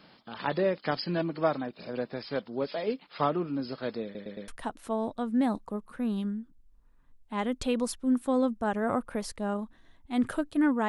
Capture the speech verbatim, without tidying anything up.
حدا كابسنا مقبار نايت حبرتسب وصعي فالول نزخده cupful of milk or cream. Add a tablespoonful of butter or Crisco and cook in a